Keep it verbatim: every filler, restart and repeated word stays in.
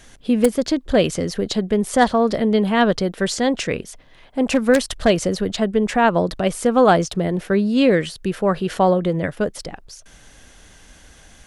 He visited places which had been settled and inhabited for centuries, and traversed places which had been traveled by civilized men for years before he followed in their footsteps.